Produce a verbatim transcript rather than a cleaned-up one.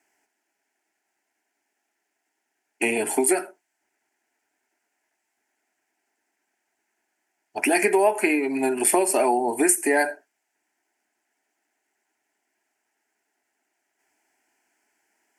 إيه الخوذة؟ هتلاقي كده واقي من الرصاص أو فيست يعني.